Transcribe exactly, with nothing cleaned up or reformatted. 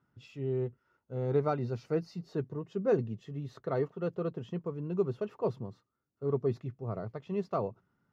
rywali ze Szwecji, Cypru czy Belgii, czyli z krajów, które teoretycznie powinny go wysłać w kosmos w europejskich pucharach. Tak się nie stało.